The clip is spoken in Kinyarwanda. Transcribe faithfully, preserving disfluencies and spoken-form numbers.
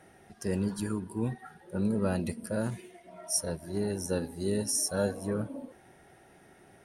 Bitewe n'igihugu bamwe bandika Xavier, Xavier, Savio.